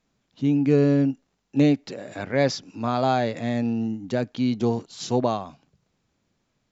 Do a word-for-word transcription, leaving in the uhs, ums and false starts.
Chigenabe Ras Malai and Yaki Soba